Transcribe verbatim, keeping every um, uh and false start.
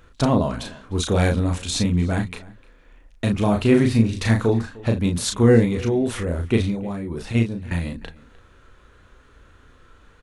Starlight was glad enough to see me back, and like everything he tackled, had been squaring it all throughout, getting away with head and hand.